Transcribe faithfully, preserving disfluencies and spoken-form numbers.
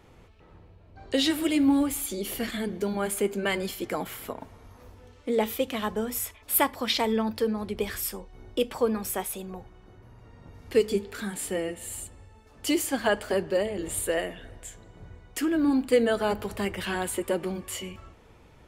Je voulais moi aussi faire un don à cette magnifique enfant. La fée Carabosse s'approcha lentement du berceau et prononça ces mots. Petite princesse, tu seras très belle, certes. Tout le monde t'aimera pour ta grâce et ta bonté.